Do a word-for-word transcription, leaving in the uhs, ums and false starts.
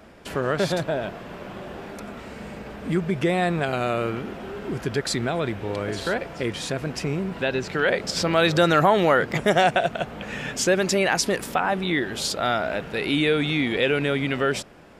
First, you began uh, with the Dixie Melody Boys. That's correct. Age seventeen? That is correct. Somebody's done their homework. seventeen, I spent five years uh, at the E O U, Ed O'Neill University.